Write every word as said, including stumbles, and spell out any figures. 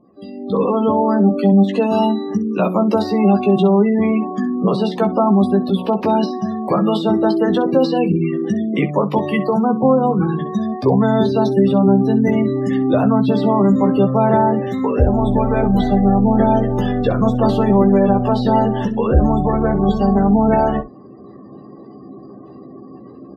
Todo lo bueno que nos queda, la fantasía que yo viví. Nos escapamos de tus papás, cuando saltaste yo te seguí. Y por poquito me pude ahogar, tú me besaste y yo no entendí. La noche es joven, ¿por qué parar? Podemos volvernos a enamorar. Ya nos pasó y volver a pasar, podemos volvernos a enamorar.